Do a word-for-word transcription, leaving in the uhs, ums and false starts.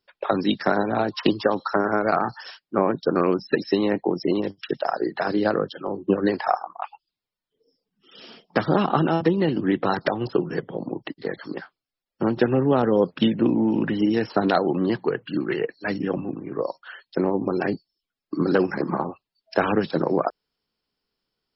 Panzi Kara, change of Kara, no general sixteen year goes in Pitari, Daria, no Yolentama. The Anadina Riba down so the Pomuti. Non general Pidu, the Sana Umyako Pure, like Yomuro, General Malay Malonheim, the original one.